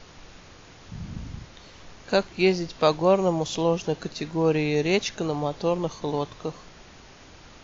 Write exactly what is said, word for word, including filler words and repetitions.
как ездить по горному сложной категории речка на моторных лодках